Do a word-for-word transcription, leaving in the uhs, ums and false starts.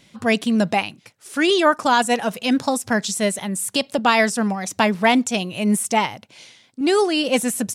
Breaking the bank. Free your closet of impulse purchases and skip the buyer's remorse by renting instead. Nuuly is a subscription